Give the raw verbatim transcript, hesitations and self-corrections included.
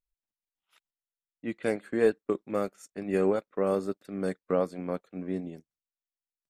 You can create bookmarks in your web browser to make browsing more convenient.